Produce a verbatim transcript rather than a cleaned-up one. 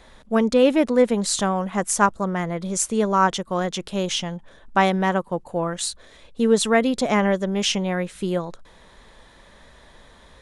When David Livingstone had supplemented his theological education by a medical course, he was ready to enter the missionary field.